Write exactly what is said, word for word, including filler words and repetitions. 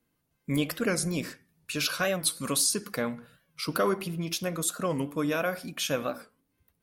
"Niektóre z nich, pierzchając wrozsypkę, szukały piwniczego schronu po jarach i krzewach."